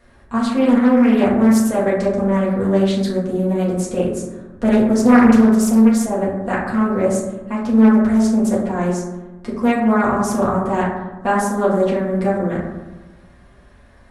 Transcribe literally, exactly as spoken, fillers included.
Austria-Hungary at once severed diplomatic relations with the United States, but it was not until December seventh that Congress, acting on the President's advice, declared war also on that vassal of the German government.